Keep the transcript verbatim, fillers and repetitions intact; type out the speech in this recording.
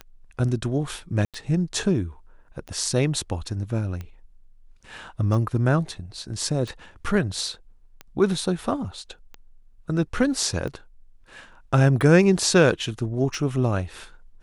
and the dwarf met him too at the same spot in the valley, among the mountains, and said, "Prince, whither so fast?" And the prince said, "I am going in search of the water of life,